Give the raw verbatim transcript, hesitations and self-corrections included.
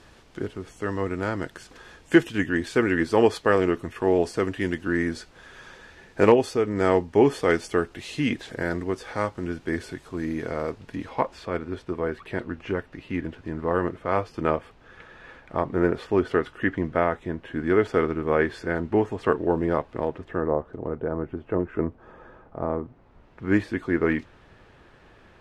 bit of thermodynamics. fifty degrees, seventy degrees, almost spiraling to a control, seventeen degrees. And all of a sudden now both sides start to heat, and what's happened is basically uh, the hot side of this device can't reject the heat into the environment fast enough, um, and then it slowly starts creeping back into the other side of the device, and both will start warming up. And I'll just turn it off because I don't want to damage this junction. Uh, basically though, you